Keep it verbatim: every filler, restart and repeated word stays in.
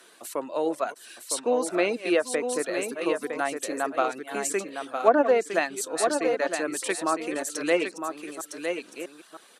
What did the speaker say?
from over. Schools may be affected as the COVID nineteen number is increasing. What are their plans? Also saying that uh, matric marking is delayed.